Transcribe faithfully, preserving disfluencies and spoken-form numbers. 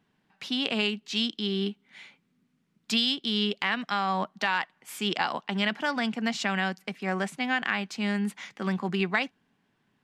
P A G E D E M O dot C O. I'm going to put a link in the show notes. If you're listening on iTunes, the link will be right there.